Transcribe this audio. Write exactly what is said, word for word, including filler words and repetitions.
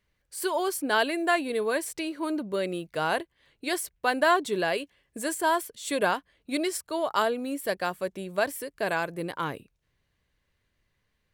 سُہ اوس نالندہ یونیورسٹی ہُنٛد بٲنی کار یۄس پنداہ جولائی زٕ ساس شُراہ یونیسکو عالمی ثقافتی ورثہ قرار دِنہٕ آیہِ۔